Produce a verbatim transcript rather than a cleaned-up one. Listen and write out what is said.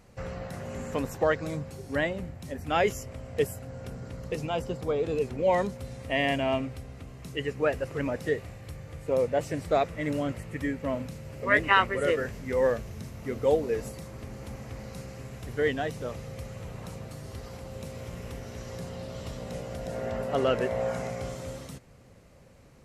from the sparkling rain, and it's nice. It's it's nice just the way it is. It's warm, and um, it's just wet. That's pretty much it. So that shouldn't stop anyone to do from, from anything, whatever your your goal is. It's very nice though. I love it.